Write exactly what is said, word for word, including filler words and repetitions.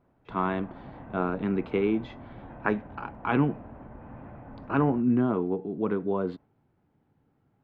time uh, in the cage. I, I I don't I don't know what, what it was.